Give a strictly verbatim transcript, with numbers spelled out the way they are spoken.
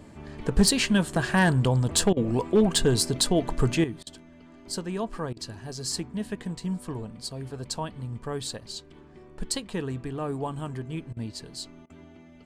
The position of the hand on the tool alters the torque produced, so the operator has a significant influence over the tightening process, particularly below one hundred newton meters.